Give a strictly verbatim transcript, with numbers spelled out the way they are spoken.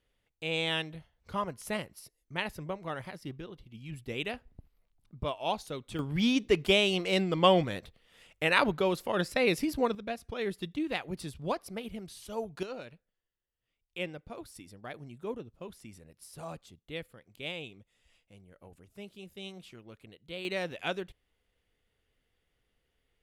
and common sense. Madison Bumgarner has the ability to use data, but also to read the game in the moment. And I would go as far to say is he's one of the best players to do that, which is what's made him so good in the postseason, right? When you go to the postseason, it's such a different game, and you're overthinking things. You're looking at data. The other t-